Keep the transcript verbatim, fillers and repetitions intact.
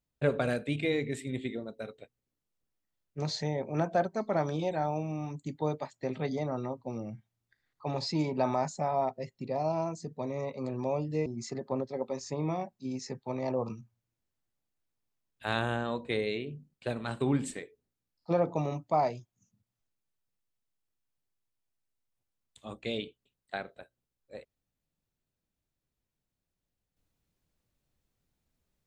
Pero para ti, ¿qué, qué significa una tarta? No sé, una tarta para mí era un tipo de pastel relleno, ¿no? Como, como si la masa estirada se pone en el molde y se le pone otra capa encima y se pone al horno. Ah, ok. Claro, más dulce. Claro, como un pie. Ok, tarta. Eh,